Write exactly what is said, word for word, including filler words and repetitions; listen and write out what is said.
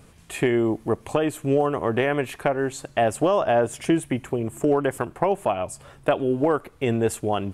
to replace worn or damaged cutters, as well as choose between four different profiles that will work in this one